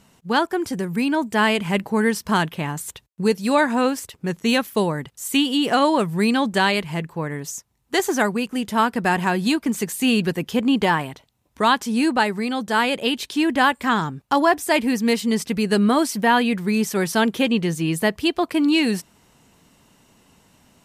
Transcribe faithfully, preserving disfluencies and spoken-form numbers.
Welcome to the Renal Diet Headquarters podcast with your host, Mathia Ford, C E O of Renal Diet Headquarters. This is our weekly talk about how you can succeed with a kidney diet. Brought to you by renal diet h q dot com, a website whose mission is to be the most valued resource on kidney disease that people can use.